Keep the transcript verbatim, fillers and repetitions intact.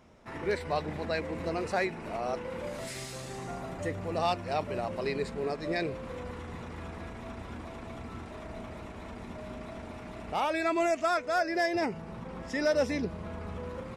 Guys, bago po tayo punta ng side at check po lahat. Yan, pinapalinis po natin yan. Tali na muna, tal, tali na, ina. Sila na sila.